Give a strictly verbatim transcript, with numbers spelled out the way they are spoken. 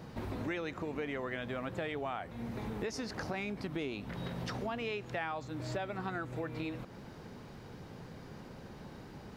Really cool video we're going to do. I'm going to tell you why. This is claimed to be twenty-eight thousand seven hundred fourteen